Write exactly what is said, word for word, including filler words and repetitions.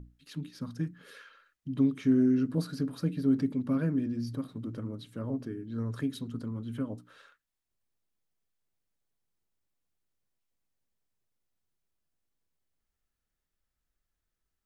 fiction qui sortait. Donc, euh, je pense que c'est pour ça qu'ils ont été comparés, mais les histoires sont totalement différentes et les intrigues sont totalement différentes.